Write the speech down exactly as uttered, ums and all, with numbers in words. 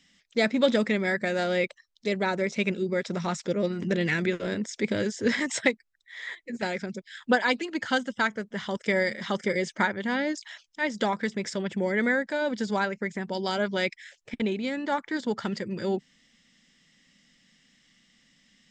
Yeah, people joke in America that like they'd rather take an Uber to the hospital than, than an ambulance because it's like it's that expensive. But I think because the fact that the healthcare healthcare is privatized, guys, doctors make so much more in America, which is why, like, for example, a lot of like Canadian doctors will come to will